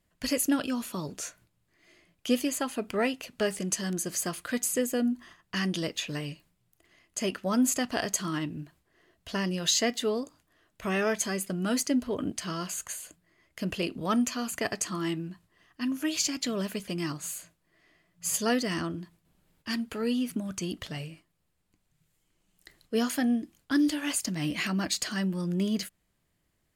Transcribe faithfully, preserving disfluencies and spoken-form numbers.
But it's not your fault. Give yourself a break, both in terms of self-criticism and literally. Take one step at a time. Plan your schedule, prioritise the most important tasks, complete one task at a time, and reschedule everything else. Slow down and breathe more deeply. We often underestimate how much time we'll need.